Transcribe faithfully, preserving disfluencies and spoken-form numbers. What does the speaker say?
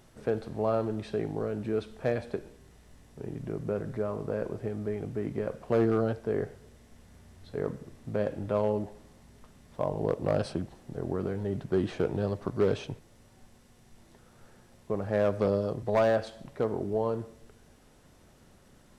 Defensive lineman, you see him run just past it. We need to do a better job of that with him being a B-gap player right there. See our bat and dog follow up nicely. They're where they need to be, shutting down the progression. We're going to have a blast cover one.